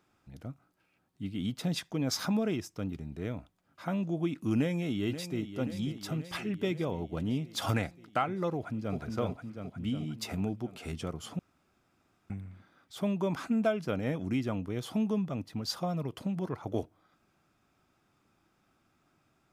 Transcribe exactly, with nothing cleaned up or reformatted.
이게 이천십구 년 삼월에 있었던 일인데요. 한국의 은행에 예치돼 있던 이천팔백여억 원이 전액 달러로 환전돼서 미 재무부 계좌로 송 음. 송금 한 달 전에 우리 정부에 송금 방침을 서한으로 통보를 하고